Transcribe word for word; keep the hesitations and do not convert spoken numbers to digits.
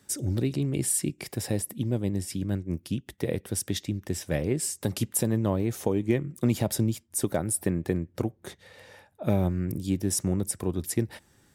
unregelmäßig. Das heißt, immer wenn es jemanden gibt, der etwas Bestimmtes weiß, dann gibt es eine neue Folge. Und ich habe so nicht so ganz den, den Druck, ähm, jedes Monat zu produzieren.